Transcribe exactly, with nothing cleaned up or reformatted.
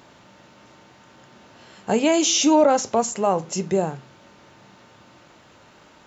а я еще раз послал тебя